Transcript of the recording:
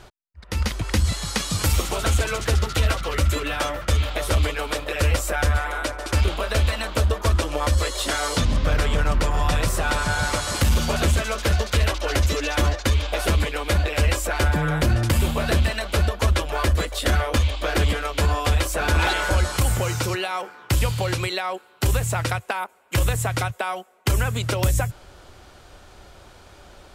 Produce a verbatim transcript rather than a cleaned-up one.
Tú puedes hacer lo que tú quieras por tu lado, eso a mí no me interesa. Tú puedes tener todo tu consumo apechado, pero yo no cojo esa. Tú puedes hacer lo que tú quieras por tu lado, eso a mí no me interesa. Tú puedes tener todo tu consumo apechado, pero yo no cojo esa. Mejor tú por tu lado, yo por mi lado. Tú desacatao, yo desacatao. Yo no evito esa